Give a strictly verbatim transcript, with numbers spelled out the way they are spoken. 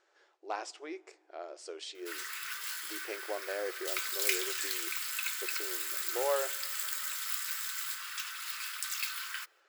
last week. Uh, so she is the pink one there, if you're unfamiliar with the Splatoon lore.